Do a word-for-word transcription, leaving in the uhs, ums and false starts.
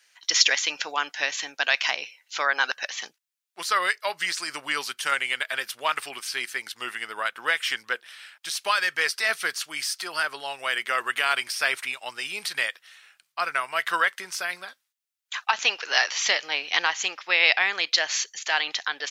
distressing for one person, but okay for another person. Well, so obviously the wheels are turning and, and it's wonderful to see things moving in the right direction, but despite their best efforts, we still have a long way to go regarding safety on the internet. I don't know, am I correct in saying that? I think that certainly, and I think we're only just starting to understand